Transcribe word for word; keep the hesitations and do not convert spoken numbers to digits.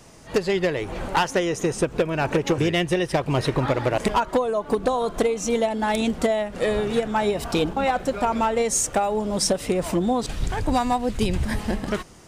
șaptezeci de lei. Asta este săptămâna Crăciun. Bineînțeles că acum se cumpără brad. Acolo, cu două, trei zile înainte, e mai ieftin. Noi atât am ales ca unul să fie frumos. Acum am avut timp.